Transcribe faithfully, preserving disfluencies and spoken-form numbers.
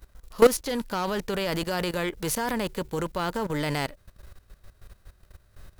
Houston காவல்துறை அதிகாரிகள் விசாரணைக்கு பொறுப்பாக உள்ளனர்.